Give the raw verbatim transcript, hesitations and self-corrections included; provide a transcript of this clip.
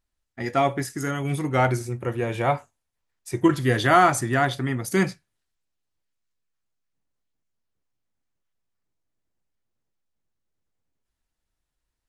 Aí eu tava pesquisando alguns lugares, assim, para viajar. Você curte viajar? Você viaja também bastante?